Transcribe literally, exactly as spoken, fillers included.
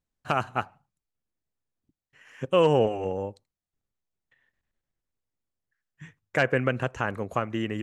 โอ้โหกลายเป็นบรรทัดฐานของความดีใน